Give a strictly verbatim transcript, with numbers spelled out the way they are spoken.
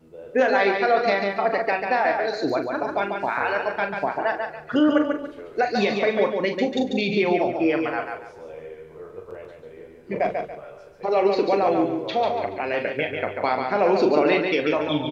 เพื่ออะไรถ้าเราแทงเขาจะกันได้เขาจะสวนแล้วก็ฟันขวาแล้วก็ฟันขวาได้คือมันละเอียดไปหมดในทุกๆดีเทลของเกมนะครับคือแบบถ้าเรารู้สึกว่าเราชอบกับอะไรแบบนี้กับความถ้าเรารู้สึกว่าเราเล่นเกมเราอิน